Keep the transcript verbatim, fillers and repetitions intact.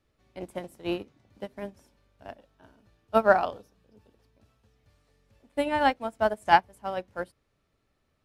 intensity difference, but um, overall it was, it was a good experience. The thing I like most about the staff is how like personal